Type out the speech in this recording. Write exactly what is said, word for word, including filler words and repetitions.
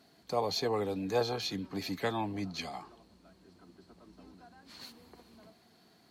la seva grandesa simplificant el mitjà.